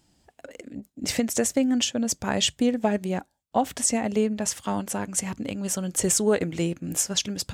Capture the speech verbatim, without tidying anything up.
ich finde es deswegen ein schönes Beispiel, weil wir oft es ja erleben, dass Frauen sagen, sie hatten irgendwie so eine Zäsur im Leben, es ist was Schlimmes